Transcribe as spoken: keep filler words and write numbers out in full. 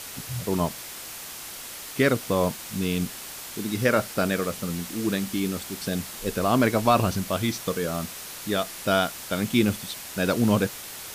runo kertoo, niin kuitenkin herättää Nerudasta uuden kiinnostuksen Etelä-Amerikan varhaisempaan historiaan. Ja tämä tällainen kiinnostus näitä unohdettuja